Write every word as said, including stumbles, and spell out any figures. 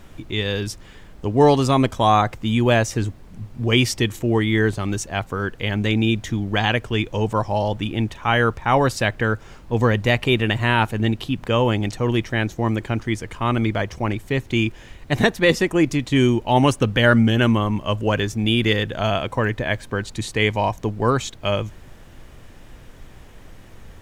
is the world is on the clock. The U S has wasted four years on this effort, and they need to radically overhaul the entire power sector over a decade and a half and then keep going and totally transform the country's economy by twenty fifty. And that's basically to, to almost the bare minimum of what is needed, uh, according to experts, to stave off the worst of